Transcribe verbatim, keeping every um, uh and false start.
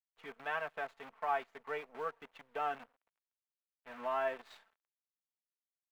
to manifest in Christ, the great work that you've done in lives